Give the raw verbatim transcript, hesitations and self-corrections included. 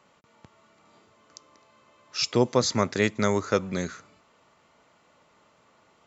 что посмотреть на выходных